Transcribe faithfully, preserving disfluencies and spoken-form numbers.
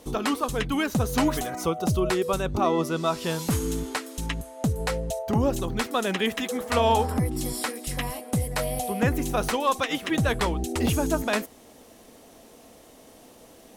Dann los, auch wenn du es versuchst. Vielleicht solltest du lieber eine Pause machen. Du hast noch nicht mal einen richtigen Flow. Du nennst dich zwar so, aber ich bin der Goat. Ich weiß, das meinst.